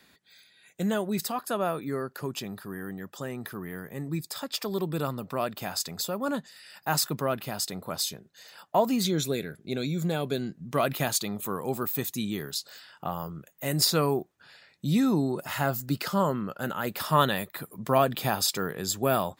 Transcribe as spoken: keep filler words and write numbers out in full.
And now we've talked about your coaching career and your playing career, and we've touched a little bit on the broadcasting. So I want to ask a broadcasting question. All these years later, you know, you've now been broadcasting for over fifty years. Um, and so you have become an iconic broadcaster as well.